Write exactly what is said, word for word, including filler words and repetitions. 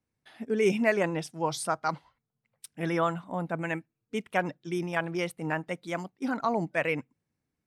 yli neljännesvuosisata. Eli on, on tämmöinen pitkän linjan viestinnän tekijä, mutta ihan alun perin